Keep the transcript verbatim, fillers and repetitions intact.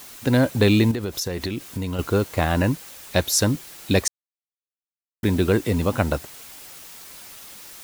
ഇതിന് ഡെല്ലിൻ്റെ വെബ്സൈറ്റിൽ നിങ്ങൾക്ക് കാനൺ, എപ്സൺ, ലെക്സ് പ്രിൻ്റുകൾ എന്നിവ കണ്ടെത്തും.